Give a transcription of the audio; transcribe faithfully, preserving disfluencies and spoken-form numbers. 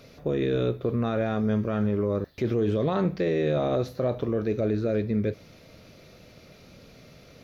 apoi turnarea membranelor hidroizolante, a straturilor de egalizare din beton.